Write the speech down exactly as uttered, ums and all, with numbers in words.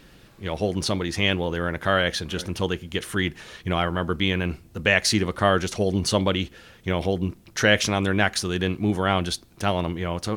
you know, holding somebody's hand while they were in a car accident just right. until they could get freed. You know, I remember being in the back seat of a car, just holding somebody, you know, holding traction on their neck so they didn't move around, just telling them, you know, it's